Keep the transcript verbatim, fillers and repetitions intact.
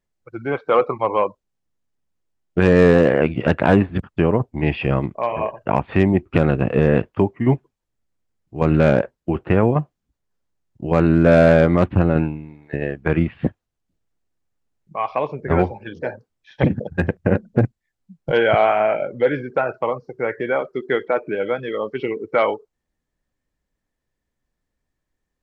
ما تديني اختيارات المرة دي. آه، عايز اختيارات، ماشي يا عم. آه، اه. عاصمة كندا، آه، طوكيو ولا اوتاوا ولا مثلا آه، باريس؟ ما خلاص انت كده اهو. سهلتها. هي باريس دي بتاعت فرنسا كده كده، وطوكيو بتاعت اليابان، يبقى ما فيش غير اوتاوا.